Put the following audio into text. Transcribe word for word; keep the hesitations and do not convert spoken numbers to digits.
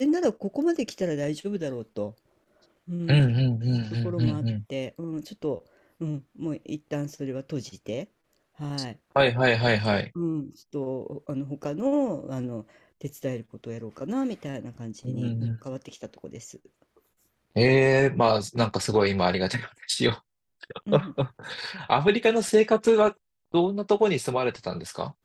れならここまで来たら大丈夫だろうと、ううん、ん、うん、うん、ところうん、うん。もあっうん。て、うん、ちょっと、うん、もう一旦それは閉じて、はい。はい、はい、はい、はい。うん、ちょっと、あの、他の、あの、手伝えることをやろうかな、みたいな感じうん、うに、うん、ん。変わってきたとこです。ええ、まあ、なんかすごい今ありがたい話を。うん。アフリカの生活はどんなとこに住まれてたんですか？